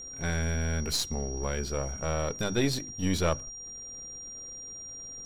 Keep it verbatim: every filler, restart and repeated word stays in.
and a small laser. Uh, now these use up